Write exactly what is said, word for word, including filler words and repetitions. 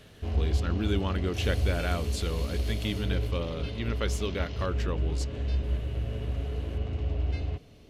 place, and I really want to go check that out. So I think even if uh, even if I still got car troubles,